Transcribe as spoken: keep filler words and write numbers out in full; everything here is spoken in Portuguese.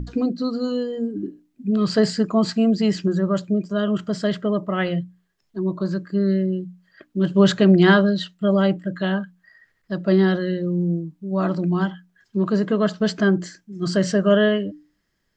muito de, não sei se conseguimos isso, mas eu gosto muito de dar uns passeios pela praia. É uma coisa que, umas boas caminhadas para lá e para cá, apanhar eh, o, o ar do mar, é uma coisa que eu gosto bastante. Não sei se agora